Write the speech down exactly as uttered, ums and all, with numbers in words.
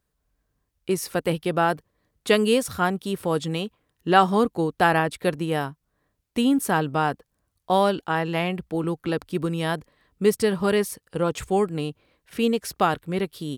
اس فتح کے بعد چنگیز خان کی فوج نے لاہور کو تاراج کر دیا تین سال بعد آل آئرلینڈ پولو کلب کی بنیاد مسٹر ہوریس روچفورڈ نے فینکس پارک میں رکھی۔